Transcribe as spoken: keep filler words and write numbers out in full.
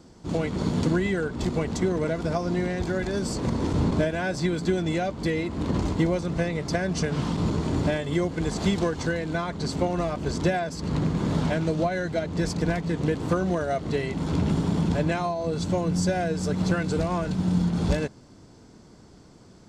point three or two point two or whatever the hell the new Android is, and as he was doing the update, he wasn't paying attention, and he opened his keyboard tray and knocked his phone off his desk, and the wire got disconnected mid firmware update, and now all his phone says, like, he turns it on, and